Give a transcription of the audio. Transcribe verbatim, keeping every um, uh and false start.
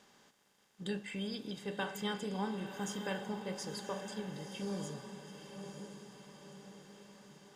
Depuis, il fait partie intégrante du principal complexe sportif de Tunisie.